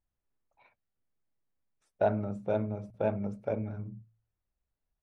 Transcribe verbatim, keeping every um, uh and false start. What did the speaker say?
استنى استنى استنى استنى.